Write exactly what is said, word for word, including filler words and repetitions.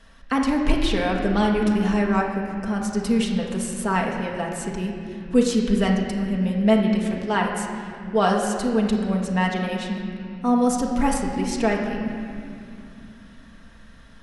and her picture of the minutely hierarchical constitution of the society of that city, which she presented to him in many different lights, was, to Winterbourne's imagination, almost oppressively striking.